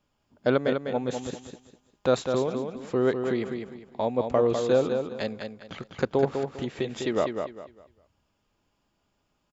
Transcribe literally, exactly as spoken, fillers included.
Element mometasone, furoate cream, omeprazole, and ketotifen syrup.